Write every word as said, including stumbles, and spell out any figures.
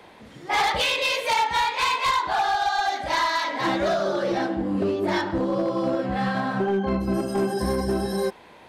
lakini sema neno moja na roho yangu itapona.